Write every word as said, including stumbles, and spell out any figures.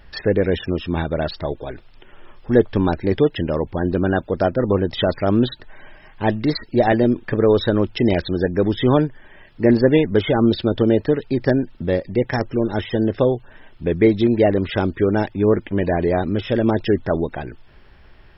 ፌዴሬሽኖች ማህበር አስታውቋል። ሁለቱም አትሌቶች እንደ አውሮፓውያን ዘመን አቆጣጠር በሁለት ሺህ አስራ አምስት አዲስ የዓለም ክብረ ወሰኖችን ያስመዘገቡ ሲሆን ገንዘቤ በ አምስት መቶ ሜትር ኢተን በዴካትሎን አሸንፈው በቤጂንግ የዓለም ሻምፒዮና የወርቅ ሜዳሊያ መሸለማቸው ይታወቃል።